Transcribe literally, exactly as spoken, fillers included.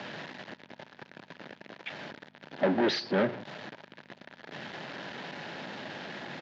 August, ne?